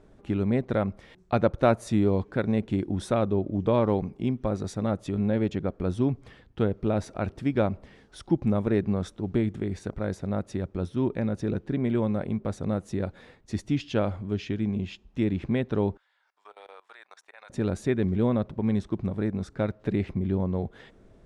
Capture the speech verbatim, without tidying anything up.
kilometra, adaptacijo kar nekaj usadov, udorov in pa za sanacijo največjega plazu, to je plaz Artviga. Skupna vrednost obeh dveh, se pravi sanacija plazu ena cela tri milijona in pa sanacija cestišča v širini štirih metrov v vrednosti ena cela sedem milijona, to pomeni skupna vrednost kar treh milijonov